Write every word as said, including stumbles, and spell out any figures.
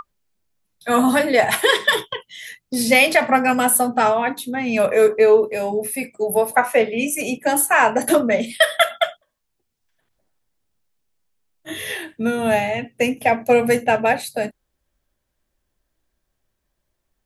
Olha, gente, a programação tá ótima, hein? Eu, eu, eu, eu fico, vou ficar feliz e cansada também, não é? Tem que aproveitar bastante.